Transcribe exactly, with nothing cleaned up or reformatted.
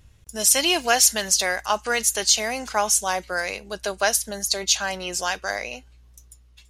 The City of Westminster operates the Charing Cross Library with the Westminster Chinese Library.